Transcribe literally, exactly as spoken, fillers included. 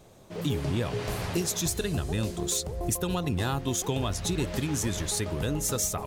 E União. Estes treinamentos estão alinhados com as diretrizes de segurança, saúde